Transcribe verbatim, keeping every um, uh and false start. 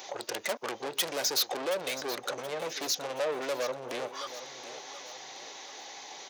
கொடுத்துருக்கேன். ஒரு கோச்சிங் கிளாஸஸ்க்குள்ள நீங்க ஒரு கம்மியான ஃபீஸ் மூலமா உள்ள வர முடியும்.